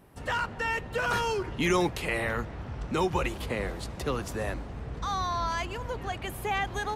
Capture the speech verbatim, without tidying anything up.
Stop that dude! You don't care. Nobody cares till it's them. Aw, you look like a sad little